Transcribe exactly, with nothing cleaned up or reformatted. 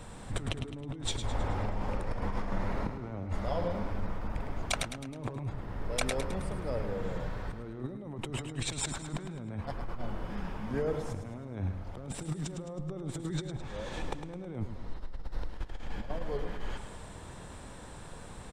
Türkiye'den olduğu için. Öyle yani. Ne yapalım? Ne, ne yapalım? Ben yorgunsun galiba ya. Ya yorgun da motor sürmek için sıkıntı değil yani. Diyoruz. Yani, ben sürdükçe rahatlarım, sürdükçe dinlenirim. Ne yapalım?